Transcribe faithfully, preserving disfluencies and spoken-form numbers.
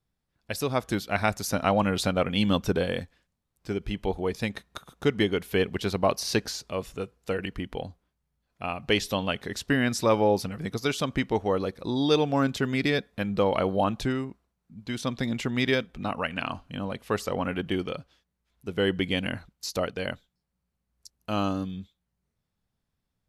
I still have to, I have to send, I wanted to send out an email today to the people who I think c- could be a good fit, which is about six of the thirty people, uh, based on like experience levels and everything. Because there's some people who are like a little more intermediate, and though I want to do something intermediate, but not right now. You know, like first I wanted to do the the very beginner, start there. Um,